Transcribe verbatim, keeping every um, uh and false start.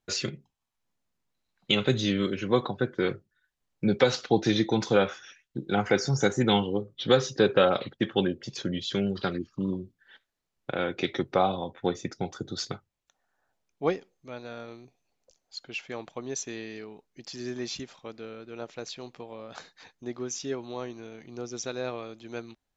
relation. Et en fait, j'ai- je vois qu'en fait, euh, ne pas se protéger contre la, l'inflation, c'est assez dangereux. Je sais pas si t'as, t'as opté pour des petites solutions ou t'investis euh, quelque part pour essayer de contrer tout cela. Oui, ben, la- ce que je fais en premier, c'est euh, utiliser les chiffres de, de l'inflation pour euh, négocier au moins une, une hausse de salaire euh, du même.